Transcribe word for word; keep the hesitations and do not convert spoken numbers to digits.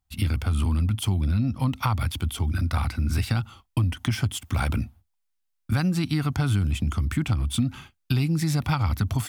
ihre personenbezogenen und arbeitsbezogenen Daten sicher und geschützt bleiben. Wenn Sie Ihre persönlichen Computer nutzen, legen Sie separate Profile